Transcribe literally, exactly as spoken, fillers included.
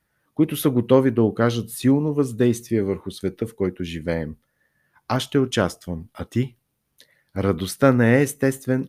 които са готови да окажат силно въздействие върху света, в който живеем. Аз ще участвам, а ти? Радостта не е естествен